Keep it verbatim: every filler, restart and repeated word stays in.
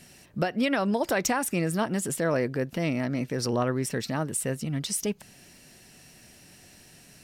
But, you know, multitasking is not necessarily a good thing. I mean, there's a lot of research now that says, you know, just stay